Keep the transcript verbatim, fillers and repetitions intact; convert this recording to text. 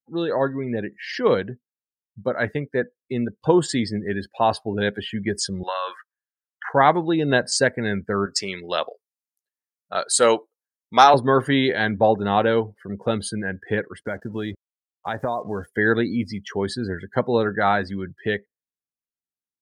really arguing that it should, but I think that in the postseason, it is possible that F S U gets some love, probably in that second and third team level. Uh, so Miles Murphy and Baldonado from Clemson and Pitt, respectively, I thought were fairly easy choices. There's a couple other guys you would pick